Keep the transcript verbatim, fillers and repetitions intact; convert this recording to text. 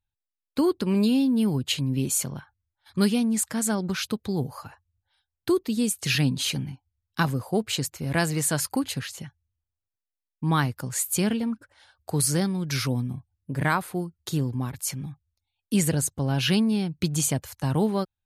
Тут мне не очень весело. Но я не сказал бы, что плохо. Тут есть женщины, а в их обществе разве соскучишься? Майкл Стерлинг кузену Джону, графу Килмартину. Из расположения пятьдесят второго